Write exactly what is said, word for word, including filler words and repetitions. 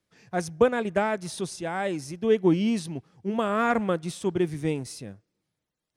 as banalidades sociais e do egoísmo uma arma de sobrevivência.